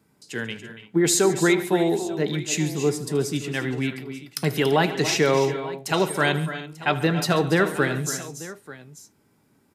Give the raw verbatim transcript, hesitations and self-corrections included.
journey. We are so grateful that you choose to listen to us each and every week. If you like the show, tell a friend, have them tell their friends.